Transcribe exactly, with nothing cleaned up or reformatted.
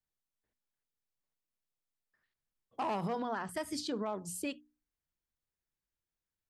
Ó, vamos lá. Você assistiu Round Six?